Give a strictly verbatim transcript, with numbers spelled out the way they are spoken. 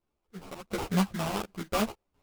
Ich sag das nochmal, gesagt.